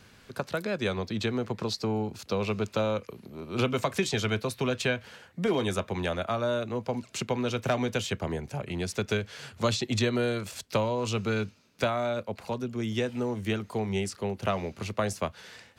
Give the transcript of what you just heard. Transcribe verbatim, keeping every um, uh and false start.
Taka tragedia. No, idziemy po prostu w to, żeby, ta, żeby faktycznie, żeby to stulecie było niezapomniane, ale no, pom- przypomnę, że traumy też się pamięta i niestety właśnie idziemy w to, żeby te obchody były jedną wielką miejską traumą. Proszę Państwa,